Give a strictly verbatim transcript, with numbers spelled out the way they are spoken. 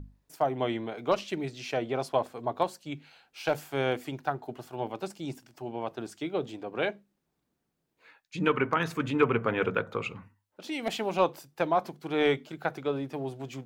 I moim gościem jest dzisiaj Jarosław Makowski, szef think tanku Platformy Obywatelskiej, Instytutu Obywatelskiego. Dzień dobry. Dzień dobry Państwu, dzień dobry Panie redaktorze. Zacznijmy właśnie może od tematu, który kilka tygodni temu wzbudził